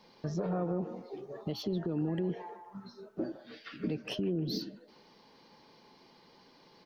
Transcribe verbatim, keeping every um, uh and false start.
zahabu yashyizwe muri requiem